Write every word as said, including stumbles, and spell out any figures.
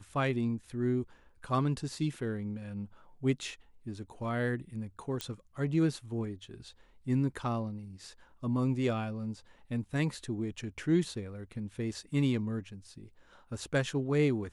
fighting through common to seafaring men, which is acquired in the course of arduous voyages in the colonies, among the islands, and thanks to which a true sailor can face any emergency. A special way with